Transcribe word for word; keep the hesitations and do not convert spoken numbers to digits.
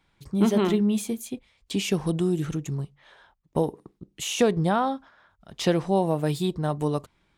угу. за три місяці, ті, що годують грудьми. Бо щодня чергова вагітна або